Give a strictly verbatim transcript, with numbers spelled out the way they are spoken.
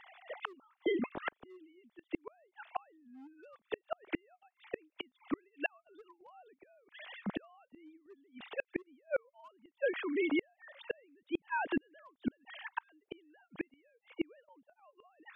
really interesting way. I love this idea. I think it's brilliant. Now, a little while ago, Darty released a video on his social media saying that he had an announcement, and in that video, he went on to outline